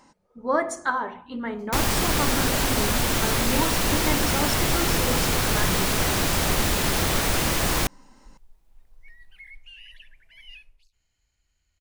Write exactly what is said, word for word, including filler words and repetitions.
Words are, in my not so humble opinion, my most inexhaustible source of magic.